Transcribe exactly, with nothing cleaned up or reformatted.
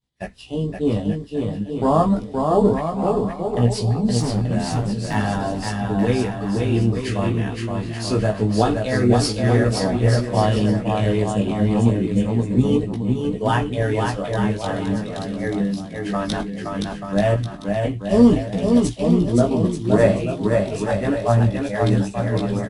that came in, in from from and it's using that as a way of creating the triangle, so that the white areas here are identifying the areas that are normally green, green, black areas are areas that are areas trying not to try not red, red, any any level of gray, gray, identifying the areas